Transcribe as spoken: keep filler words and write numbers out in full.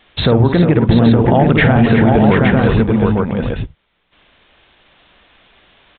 So we're going to get a blend of all the tracks that we've been working with.